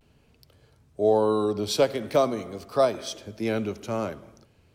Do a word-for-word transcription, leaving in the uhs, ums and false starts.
or the second coming of Christ at the end of time.